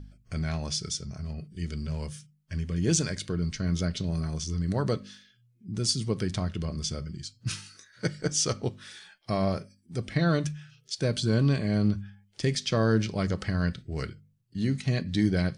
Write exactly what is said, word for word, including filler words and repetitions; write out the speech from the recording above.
analysis. And I don't even know if anybody is an expert in transactional analysis anymore, but this is what they talked about in the seventies. So uh, the parent steps in and takes charge like a parent would. You can't do that